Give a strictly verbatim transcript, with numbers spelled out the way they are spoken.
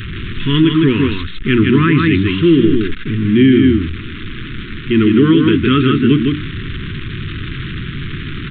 upon the cross and rising whole and new. In a world that doesn't look